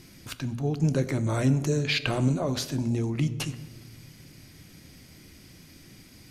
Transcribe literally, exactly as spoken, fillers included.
auf dem Boden der Gemeinde stammen aus dem Neolithikum.